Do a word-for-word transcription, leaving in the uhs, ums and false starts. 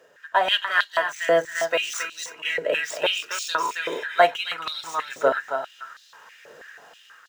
I have that sense of space within a space, so like getting lost in a book.